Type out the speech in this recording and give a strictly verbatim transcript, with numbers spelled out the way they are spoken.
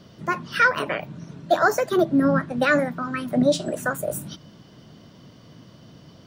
But however, they also can ignore the value of online information resources.